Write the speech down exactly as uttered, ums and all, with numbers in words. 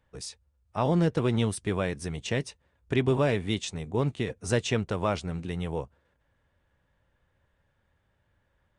А он этого не успевает замечать, пребывая в вечной гонке за чем-то важным для него.